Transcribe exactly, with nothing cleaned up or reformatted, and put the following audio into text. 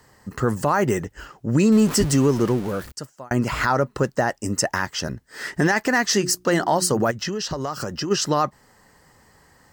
provided, we need to do a little work to find how to put that into action. And that can actually explain also why Jewish halacha, Jewish law,